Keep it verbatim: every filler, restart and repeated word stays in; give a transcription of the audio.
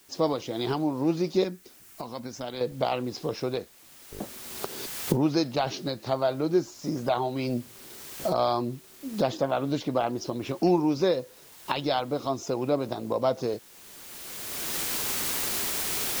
میزبا باشه، یعنی همون روزی که آقا پسر بر میزبا شده، روز جشن تولد سیزدهمین جشن تولدش که بر میزبا میشه، اون روزه اگر بخوان سعودا بدن بابت